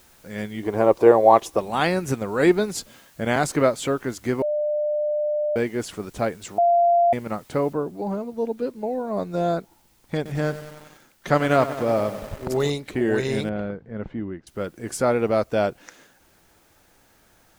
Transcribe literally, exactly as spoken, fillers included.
And you can head up there and watch the Lions and the Ravens and ask about Circa's giveaway in Vegas for the Titans game in October. We'll have a little bit more on that. Hint, hint. Coming up uh, wink here wink. In, a, in a few weeks. But excited about that.